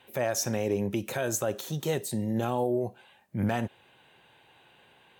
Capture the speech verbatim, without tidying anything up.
fascinating because like he gets no mental